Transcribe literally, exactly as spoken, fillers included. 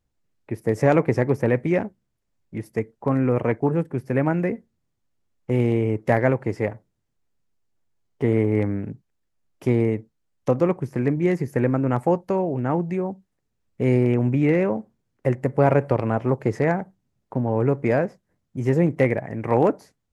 Que usted sea lo que sea que usted le pida y usted con los recursos que usted le mande, eh, te haga lo que sea. Que, mm, que todo lo que usted le envíe, si usted le manda una foto, un audio, eh, un video, él te pueda retornar lo que sea, como vos lo pidas. Y si eso integra en robots.